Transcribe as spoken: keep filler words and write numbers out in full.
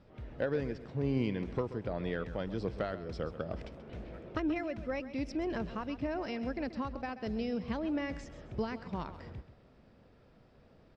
Everything is clean and perfect on the airplane, just a fabulous aircraft. I'm here with Greg Dutzman of Hobbico, and we're going to talk about the new Helimax Black Hawk.